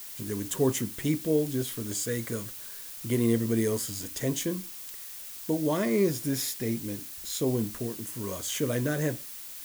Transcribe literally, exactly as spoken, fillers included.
They would torture people just for the sake of getting everybody else's attention. But why is this statement so important for us? Should I not have